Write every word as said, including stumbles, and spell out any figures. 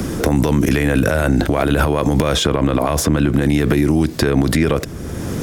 تنضم إلينا الآن وعلى الهواء مباشرة من العاصمة اللبنانية بيروت مديرة